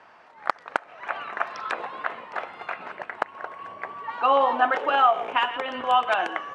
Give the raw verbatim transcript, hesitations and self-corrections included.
Goal number twelve, Catherine Walrun.